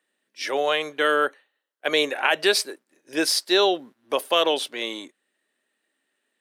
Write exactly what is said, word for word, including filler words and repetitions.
Joinder. I mean, I just, this still befuddles me